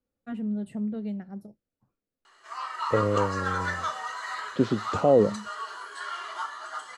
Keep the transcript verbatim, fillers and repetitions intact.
啊什么的全部都给拿走。哦，就是一套了。